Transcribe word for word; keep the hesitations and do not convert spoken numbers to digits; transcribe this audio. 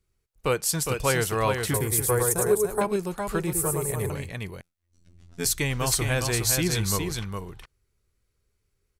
But since but the players since are all two-faced sprites, that would probably look pretty funny anyway. anyway. This game this also game has also a season, has a mode. season mode.